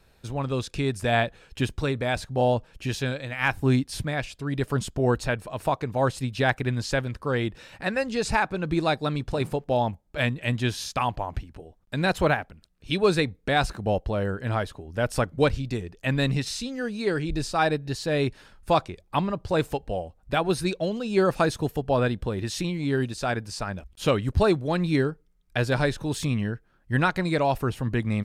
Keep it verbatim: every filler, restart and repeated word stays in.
was one of those kids that just played basketball, just a, an athlete, smashed three different sports, had a fucking varsity jacket in the seventh grade, and then just happened to be like, let me play football and, and, and just stomp on people. And that's what happened. He was a basketball player in high school. That's like what he did. And then his senior year, he decided to say, fuck it, I'm going to play football. That was the only year of high school football that he played. His senior year, he decided to sign up. So you play one year as a high school senior. You're not going to get offers from big names.